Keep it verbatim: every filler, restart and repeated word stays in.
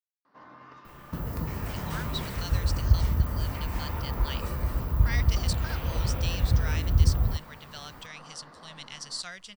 arms with others to help them live an abundant life. Prior to his current roles, Dave's drive and discipline were developed during his employment as a sergeant